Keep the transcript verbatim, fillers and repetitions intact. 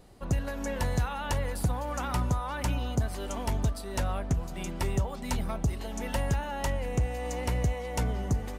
दिल मिलया ए सोना माही नजरों बचिया ठोडी ते ओदी हां दिल मिलया